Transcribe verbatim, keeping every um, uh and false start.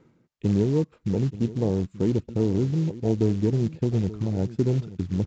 In Europe, many people are afraid of terrorism, although getting killed in a car accident is much